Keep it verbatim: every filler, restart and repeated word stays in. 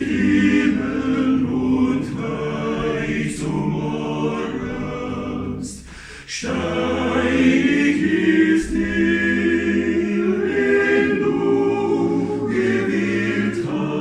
Himmel und Reich zumorgens, steinig ist die